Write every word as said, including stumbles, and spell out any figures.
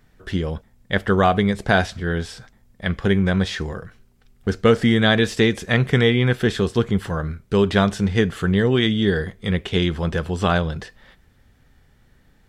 Peel after robbing its passengers and putting them ashore. With both the United States and Canadian officials looking for him, Bill Johnson hid for nearly a year in a cave on Devil's Island.